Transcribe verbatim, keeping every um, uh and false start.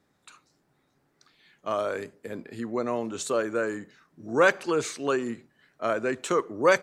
Uh, and he went on to say they recklessly, uh, they took reckless